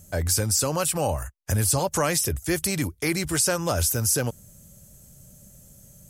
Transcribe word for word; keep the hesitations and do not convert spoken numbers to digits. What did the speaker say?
eggs, and so much more. And it's all priced at fifty to eighty percent less than similar.